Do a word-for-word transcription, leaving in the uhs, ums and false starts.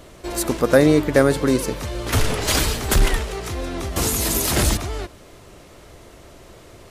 इसको पता ही नहीं है कि डैमेज पड़ी इसे।